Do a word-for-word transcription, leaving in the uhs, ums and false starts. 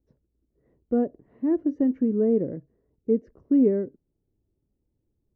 But half a century later, it's clear